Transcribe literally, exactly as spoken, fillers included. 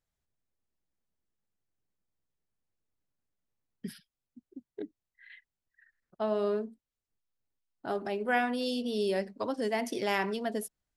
ờ, ờ, Bánh brownie thì ờ, có một thời gian chị làm nhưng mà thật